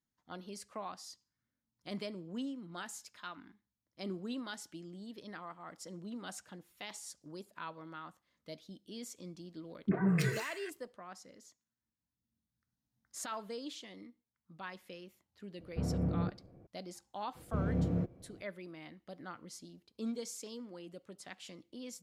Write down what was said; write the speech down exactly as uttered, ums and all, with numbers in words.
on his cross. And then we must come and we must believe in our hearts and we must confess with our mouth that he is indeed Lord. That is the process. Salvation by faith through the grace of God that is offered to every man, but not received. In the same way, the protection is